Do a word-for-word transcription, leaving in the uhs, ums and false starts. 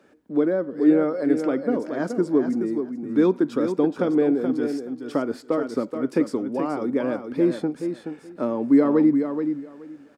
whatever, whatever you know, and you it's know, like, no, it's like, ask no, us what, ask we, us need. what we need. Build the trust. Build don't the trust. come in don't and, come just in and just try to start try to something. Start it takes something. a while. You got to have patience. patience. Um, we already, um, we already, we already